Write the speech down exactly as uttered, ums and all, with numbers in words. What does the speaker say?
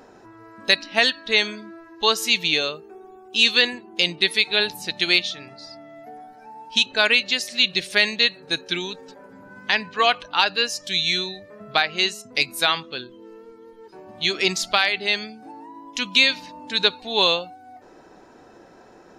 that helped him persevere even in difficult situations. He courageously defended the truth and brought others to you by his example. You inspired him to give to the poor